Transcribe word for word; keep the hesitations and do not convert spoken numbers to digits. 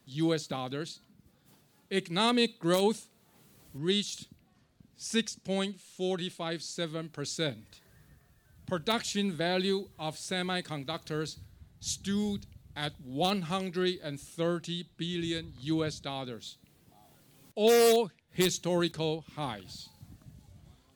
U S dollars. Economic growth reached six point four five seven percent. Production value of semiconductors stood at one hundred thirty billion U S dollars, all historical highs.